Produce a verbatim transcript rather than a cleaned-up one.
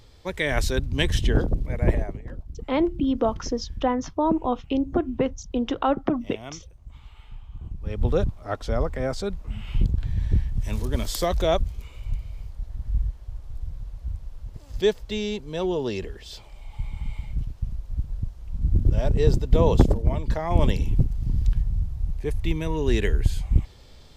acid mixture that I have here. And P boxes transform of input bits into output bits. And labeled it oxalic acid. And we're going to suck up fifty milliliters. That is the dose for one colony. fifty milliliters.